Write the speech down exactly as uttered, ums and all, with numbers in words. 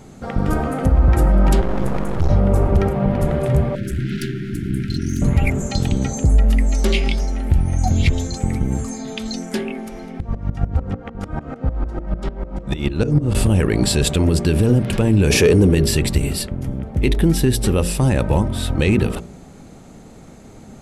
The Loma firing system was developed by Löscher in the mid sixties. It consists of a firebox made of